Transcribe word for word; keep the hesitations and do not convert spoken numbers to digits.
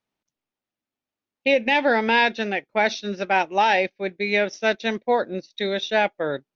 He had never imagined that questions about life would be of such importance to a shepherd.